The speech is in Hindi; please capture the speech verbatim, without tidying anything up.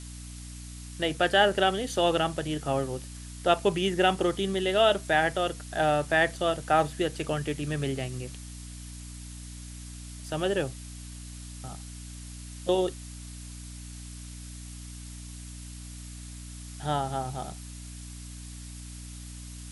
नहीं पचास ग्राम नहीं सौ ग्राम पनीर खाओ रोज़, तो आपको बीस ग्राम प्रोटीन मिलेगा और फैट और फैट्स और कार्ब्स भी अच्छी क्वांटिटी में मिल जाएंगे। समझ रहे हो? हाँ तो हाँ हाँ हाँ